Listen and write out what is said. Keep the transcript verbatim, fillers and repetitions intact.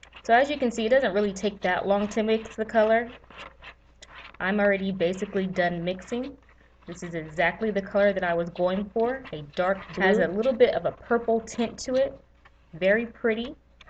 So as you can see, it doesn't really take that long to mix the color. I'm already basically done mixing. This is exactly the color that I was going for, a dark blue. Has a little bit of a purple tint to it. Very pretty.